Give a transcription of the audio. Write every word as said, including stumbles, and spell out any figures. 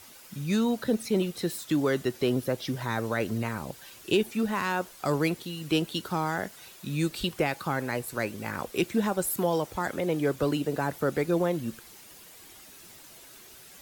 you continue to steward the things that you have right now. If you have a rinky-dinky car, you keep that car nice right now. If you have a small apartment and you're believing God for a bigger one, you